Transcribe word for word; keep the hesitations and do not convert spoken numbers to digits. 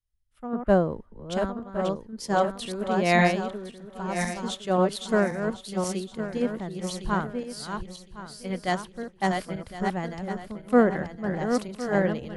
from a bow. Chapman hurled himself through the air, fastened his jaws firm to the seat of the defender's pounce, in a desperate effort to prevent him from further molesting Curly.